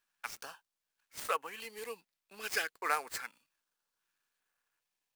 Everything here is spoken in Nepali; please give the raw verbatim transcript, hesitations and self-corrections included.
अन्त सबैले मेरो मजाक उडाउँछन्।